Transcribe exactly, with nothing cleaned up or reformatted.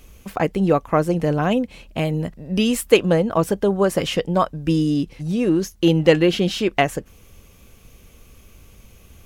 I think you are crossing the line, and these statements or certain words that should not be used in the relationship as a